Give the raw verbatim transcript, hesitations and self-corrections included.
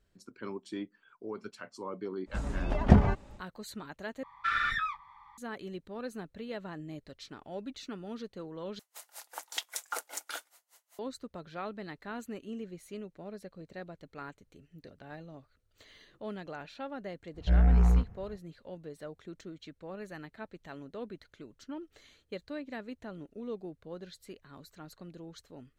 the penalty or the tax liability at hand. Ako smatrate za ili porezna prijava netočna, obično možete uložiti postupak žalbe na kazne ili visinu poreza koji trebate platiti, dodaje Loh. On naglašava da je pridržavanje svih poreznih obveza, uključujući poreza na kapitalnu dobit, ključno, jer to igra vitalnu ulogu u podršci australskom društvu.